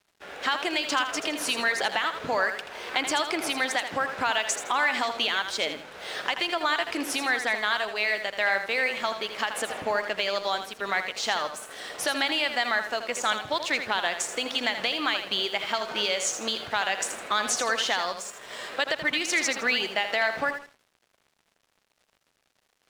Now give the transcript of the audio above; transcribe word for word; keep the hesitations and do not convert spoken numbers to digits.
How can they talk to consumers about pork and tell consumers that pork products are a healthy option? I think a lot of consumers are not aware that there are very healthy cuts of pork available on supermarket shelves. So many of them are focused on poultry products, thinking that they might be the healthiest meat products on store shelves. But the producers agreed that there are pork